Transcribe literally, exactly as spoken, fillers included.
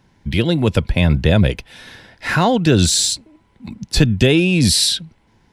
dealing with a pandemic. How does today's